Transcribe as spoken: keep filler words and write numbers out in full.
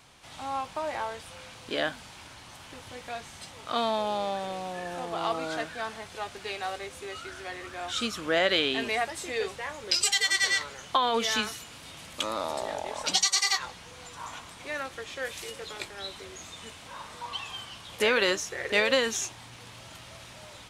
Uh, probably hours. Yeah. Just like us. Oh. So, but I'll be checking on her throughout the day now that I see that she's ready to go. She's ready. And they have two. Oh, yeah. she's. Oh. Yeah, no, for sure. She's about to have a baby. There it is. There it, there it is.